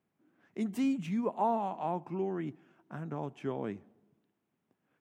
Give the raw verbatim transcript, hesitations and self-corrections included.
Indeed, you are our glory and our joy.